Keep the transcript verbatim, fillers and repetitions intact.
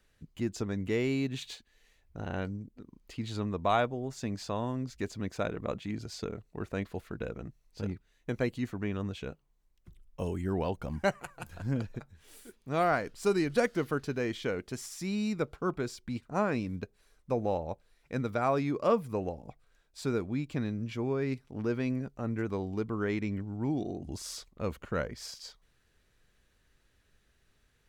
gets them engaged, uh, teaches them the Bible, sings songs, gets them excited about Jesus. So we're thankful for Devin. So, thank and thank you for being on the show. Oh, you're welcome. All right. So the objective for today's show, to see the purpose behind the law and the value of the law so that we can enjoy living under the liberating rules of Christ.